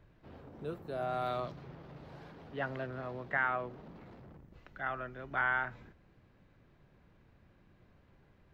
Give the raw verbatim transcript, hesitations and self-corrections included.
nước uh, dâng lên cao cao lên nữa ba